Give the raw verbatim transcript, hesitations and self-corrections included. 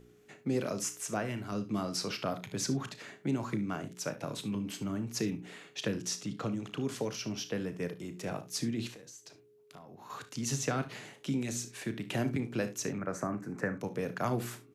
Mehr als zweieinhalb Mal so stark besucht wie noch im Mai zweitausendneunzehn, stellt die Konjunkturforschungsstelle der E T H Zürich fest. Auch dieses Jahr ging es für die Campingplätze im rasanten Tempo bergauf.